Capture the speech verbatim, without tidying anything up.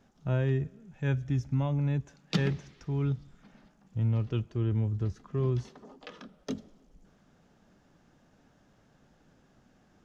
I have this magnet head tool in order to remove the screws.